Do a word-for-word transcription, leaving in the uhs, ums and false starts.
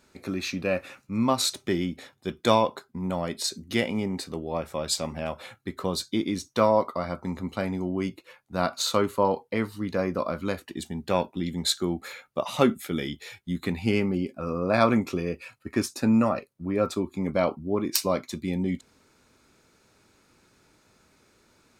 issue there must be the dark nights getting into the Wi-Fi somehow, because it is dark. I have been complaining all week that so far every day that I've left it has been dark leaving school, but hopefully you can hear me loud and clear, because tonight we are talking about what it's like to be a new